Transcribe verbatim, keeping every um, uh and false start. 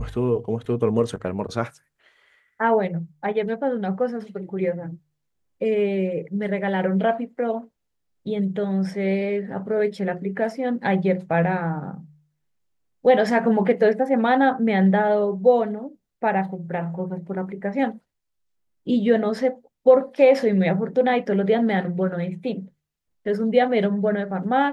¿Cómo estuvo, cómo estuvo tu almuerzo? ¿Qué almorzaste? Ah, bueno, ayer me pasó una cosa súper curiosa. Eh, me regalaron Rappi Pro y entonces aproveché la aplicación ayer para, bueno, o sea, como que toda esta semana me han dado bonos para comprar cosas por la aplicación. Y yo no sé por qué soy muy afortunada y todos los días me dan un bono distinto. Entonces un día me dieron un bono de farmacia,